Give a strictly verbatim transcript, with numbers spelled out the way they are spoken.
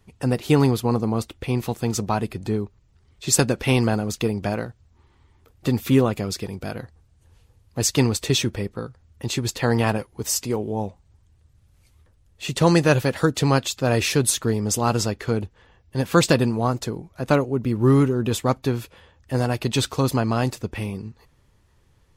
and that healing was one of the most painful things a body could do. She said that pain meant I was getting better. It didn't feel like I was getting better. My skin was tissue paper, and she was tearing at it with steel wool. She told me that if it hurt too much that I should scream as loud as I could, and at first I didn't want to. I thought it would be rude or disruptive, and that I could just close my mind to the pain.